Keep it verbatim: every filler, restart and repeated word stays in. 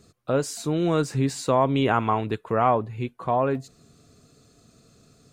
As soon as he saw me among the crowd, he called